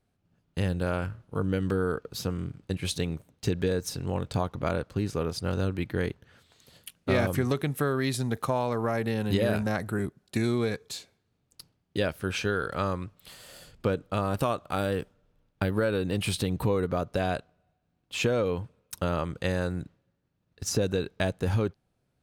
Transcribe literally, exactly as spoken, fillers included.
and uh, remember some interesting tidbits and want to talk about it, please let us know. That would be great. Yeah, um, if you're looking for a reason to call or write in and yeah. you're in that group, do it. Yeah, for sure. Um, but uh, I thought I I read an interesting quote about that show, um, and it said that at the hotel,